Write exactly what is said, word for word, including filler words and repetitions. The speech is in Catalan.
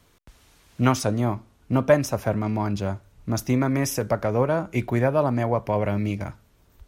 No, senyor, no pense fer-me monja; m'estima més ser pecadora i cuidar de la meua pobra amiga.